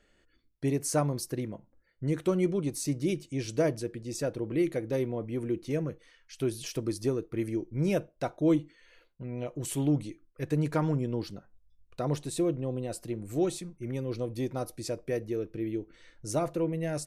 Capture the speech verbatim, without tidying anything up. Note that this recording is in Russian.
перед самым стримом. Никто не будет сидеть и ждать за пятьдесят рублей, когда ему объявлю темы, что, чтобы сделать превью. Нет такой услуги. Это никому не нужно. Потому что сегодня у меня стрим в восемь, и мне нужно в девятнадцать пятьдесят пять делать превью. Завтра у меня